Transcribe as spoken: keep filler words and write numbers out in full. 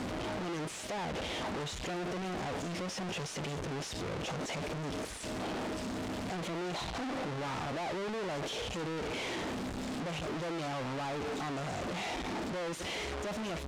when instead we're strengthening our egocentricity through spiritual techniques. And for me, wow, that really like hit it the, the nail right on the head. There's definitely a